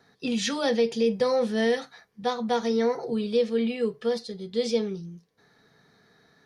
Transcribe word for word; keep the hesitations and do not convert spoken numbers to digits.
Il joue avec les Denver Barbarians où il évolue au poste de deuxième ligne.